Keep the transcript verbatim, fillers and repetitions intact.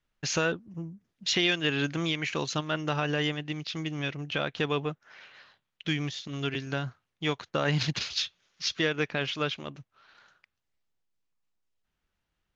Mesela şeyi önerirdim, yemiş olsam ben de hala yemediğim için bilmiyorum. Cağ kebabı duymuşsundur illa. Yok, daha yemedim hiç. Hiçbir yerde karşılaşmadım.